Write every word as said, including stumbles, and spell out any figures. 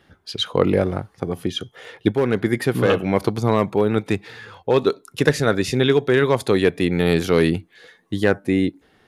σε σχόλια, αλλά θα το αφήσω. Λοιπόν, επειδή ξεφεύγουμε, yeah. αυτό που θα να πω είναι ότι. Όντω, κοίταξε να δεις, είναι λίγο περίεργο αυτό για την ζωή. Γιατί